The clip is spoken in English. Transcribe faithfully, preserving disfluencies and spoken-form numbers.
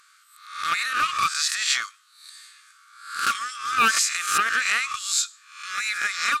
We didn't know about this, did you? Always in Frederick Angles, leaving you